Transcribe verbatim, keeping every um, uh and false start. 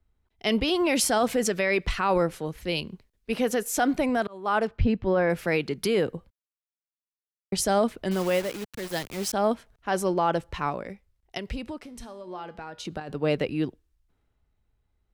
And being yourself is a very powerful thing because it's something that a lot of people are afraid to do. Yourself and the way that you present yourself has a lot of power. And people can tell a lot about you by the way that you